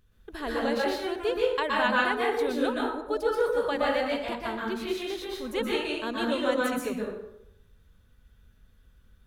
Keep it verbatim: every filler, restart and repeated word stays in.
ভালোবাসার প্রতীক আর বাগদানের জন্য উপযুক্ত উপাদানের একটা আংটি শেষমেশ খুঁজে পেয়ে আমি রোমাঞ্চিত।